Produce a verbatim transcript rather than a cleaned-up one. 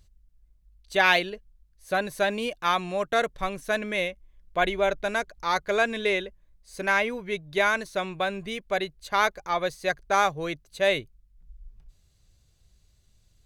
चालि, सनसनी आ मोटर फंक्शनमे परिवर्तनक आकलन लेल स्नायुविज्ञान सम्बन्धी परीक्षाक आवश्यकता होइत छै।